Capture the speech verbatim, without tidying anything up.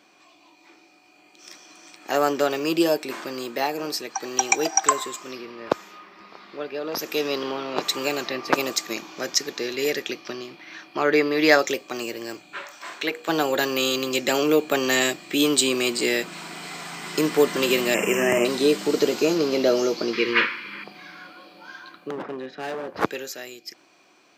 அது வந்தோடனே மீடியாவை கிளிக் பண்ணி பேக்ரவுண்ட் செலக்ட் பண்ணி ஒயிட் கலர் சூஸ் பண்ணிக்கிறீங்க. உங்களுக்கு எவ்வளோ செகண்ட் வேணுமோ வச்சுக்கோங்க. நான் டென் செகண்ட் வச்சுக்குவேன். வச்சுக்கிட்டு லேயரை கிளிக் பண்ணி மறுபடியும் மீடியாவை கிளிக் பண்ணிக்கிறேங்க. கிளிக் பண்ண உடனே நீங்கள் டவுன்லோட் பண்ண பிஎன்ஜி இமேஜை இம்போர்ட் பண்ணிக்கிறீங்க. இதை எங்கேயே கொடுத்துருக்கேன், நீங்கள் டவுன்லோட் பண்ணிக்கிறீங்க. கொஞ்சம் சாய்வாக வச்சு பெருசாகிடுச்சு.